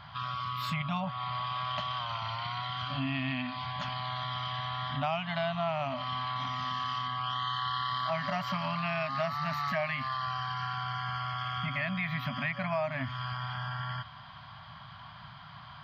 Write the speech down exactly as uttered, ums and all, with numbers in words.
ਸੀਡੋ ਤੇ ਨਾਲ ਜਿਹੜਾ ਹੈ ਨਾ अल्ट्रासोल दस दस चाली ये कहती असी स्प्रे करवा रहे हैं।